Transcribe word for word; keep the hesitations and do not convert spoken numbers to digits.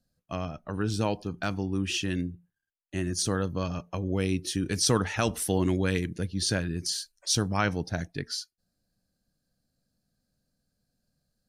uh, a result of evolution, and it's sort of a, a way to, it's sort of helpful in a way, like you said, it's survival tactics.